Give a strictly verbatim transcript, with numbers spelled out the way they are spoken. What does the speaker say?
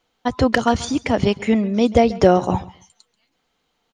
Cinématographique avec une médaille d'or.